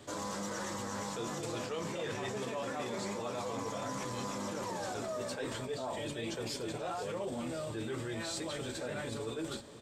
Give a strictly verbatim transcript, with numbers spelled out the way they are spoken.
So there's a drum here and the markings line up on the back. The tape from this is being transferred to that one, delivering six foot of tape into the lift.